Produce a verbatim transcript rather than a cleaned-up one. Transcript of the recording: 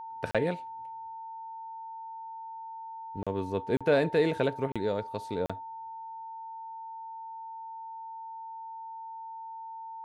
تخيل. ما بالظبط، انت انت ايه اللي خلاك تروح للاي اي، تخصص الاي اي؟